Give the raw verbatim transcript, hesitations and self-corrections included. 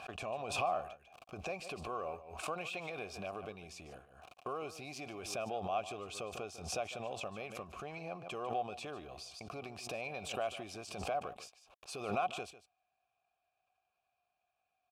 Victor home was hard, but thanks to Burrow, furnishing it has never been easier. Burrow's easy-to-assemble modular sofas and sectionals are made from premium, durable materials, including stain and scratch-resistant fabrics. So they're not just